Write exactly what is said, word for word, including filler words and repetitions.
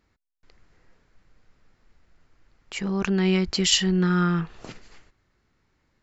черная тишина